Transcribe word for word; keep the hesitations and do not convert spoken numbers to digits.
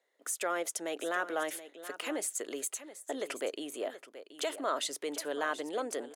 strives to make lab life, for chemists at least, a little bit easier. Geoff Marsh has been to a lab in London